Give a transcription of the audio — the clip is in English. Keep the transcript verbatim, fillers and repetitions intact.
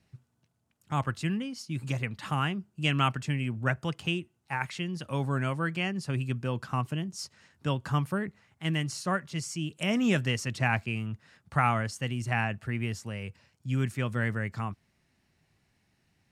opportunities. You can get him time. You get him an opportunity to replicate actions over and over again so he could build confidence, build comfort, and then start to see any of this attacking prowess that he's had previously. You would feel very, very confident.